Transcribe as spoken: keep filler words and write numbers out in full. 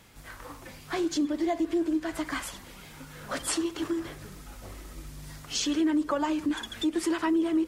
Aici, în pădurea de pini din fața casei. O ține de mână. Și Elena Nicolaevna e dusă la familia mea.